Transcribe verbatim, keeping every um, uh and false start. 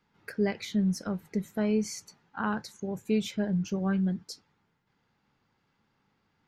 collections of defaced art for future enjoyment.